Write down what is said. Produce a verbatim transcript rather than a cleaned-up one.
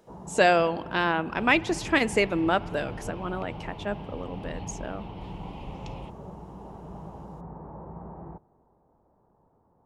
So um, I might just try and save him up though, because I want to like catch up a little bit. So.